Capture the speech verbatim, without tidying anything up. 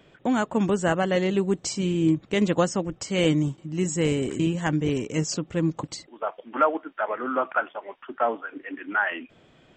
Ungakhumbuza abalaleli ukuthi kenje kwasokutheni lize lihambe e-Supreme Court? Uzakhumbula ukuthi udaba lolu lwaqaliswa ngo two thousand nine.